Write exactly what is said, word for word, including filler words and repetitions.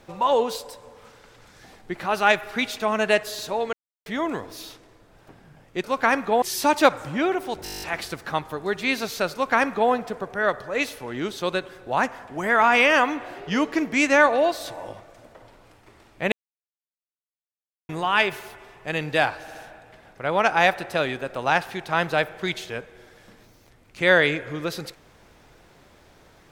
most because I've preached on it at so many funerals. It, look, I'm going, such a beautiful text of comfort where Jesus says, look, I'm going to prepare a place for you so that, why? Where I am, you can be there also. And in life and in death. But I want to, I have to tell you that the last few times I've preached it, Carrie, who listens,